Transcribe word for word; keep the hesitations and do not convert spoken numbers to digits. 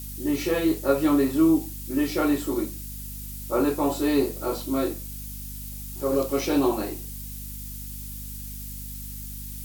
les chais, avions les ours, les chats, les souris. Fallait penser à se mettre, faire la prochaine en aide.